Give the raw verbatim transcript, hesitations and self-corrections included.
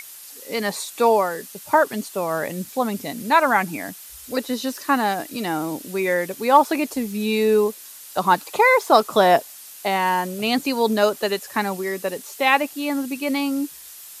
in a store, department store in Flemington, not around here, which is just kind of, you know, weird. We also get to view the Haunted Carousel clip, and Nancy will note that it's kind of weird that it's staticky in the beginning.